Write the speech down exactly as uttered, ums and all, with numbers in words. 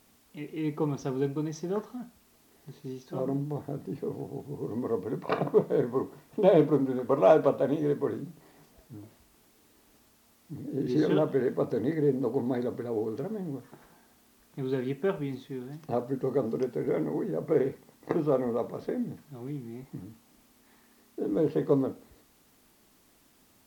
Et, et comment ça, vous en connaissez d'autres de ces histoires? Non, io non mi rappelle pas. Lei prende parlare di Pata Negra poi. Et si on l'appelait Pata Negra, non come mai l'appelava autrement. Et vous aviez peur, bien sûr. Hein? Ah, plutôt quand on était jeune, oui, après, ça nous a passé. Mais... Ah oui, mais... mais c'est comme...